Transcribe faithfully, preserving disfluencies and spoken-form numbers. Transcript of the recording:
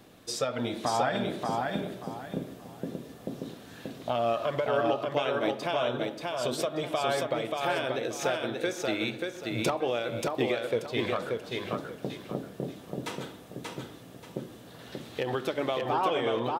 seventy-five. seventy-five. Uh, I'm better at uh, multiplying by ten. By ten. So seventy-five, so seventy-five by ten by is seven fifty. Double it, double you get fifteen hundred. And we're talking about volume.